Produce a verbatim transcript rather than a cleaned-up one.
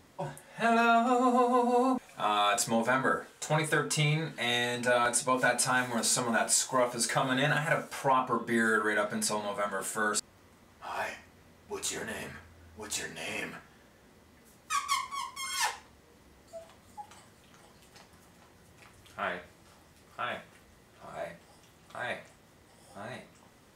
Hello! Uh, it's Movember twenty thirteen, and uh, it's about that time where some of that scruff is coming in. I had a proper beard right up until November first. Hi, what's your name? What's your name? Hi. Hi. Hi. Hi. Hi.